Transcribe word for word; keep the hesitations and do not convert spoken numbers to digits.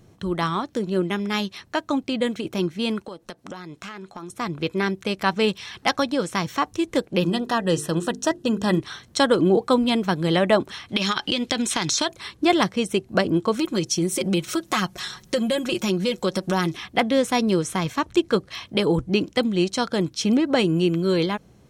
Thủ đó, từ nhiều năm nay, các công ty đơn vị thành viên của Tập đoàn Than khoáng sản Việt Nam T K V đã có nhiều giải pháp thiết thực để nâng cao đời sống vật chất tinh thần cho đội ngũ công nhân và người lao động để họ yên tâm sản xuất, nhất là khi dịch bệnh cô vít mười chín diễn biến phức tạp. Từng đơn vị thành viên của tập đoàn đã đưa ra nhiều giải pháp tích cực để ổn định tâm lý cho gần chín mươi bảy nghìn người lao động.